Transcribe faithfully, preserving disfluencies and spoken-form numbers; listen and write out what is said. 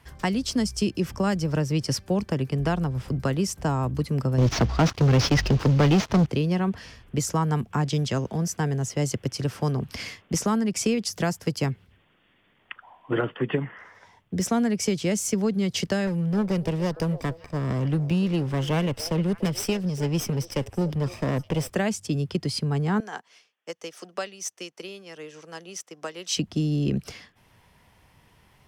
О личности и вкладе в развитие спорта легендарного футболиста будем говорить с абхазским российским футболистом, тренером Бесланом Аджинджал. Он с нами на связи по телефону. Беслан Алексеевич, здравствуйте. Здравствуйте. Беслан Алексеевич, я сегодня читаю много интервью о том, как э, любили, уважали абсолютно все, вне зависимости от клубных э, пристрастий, Никиту Симоняна. Это и футболисты, и тренеры, и журналисты, и болельщики, и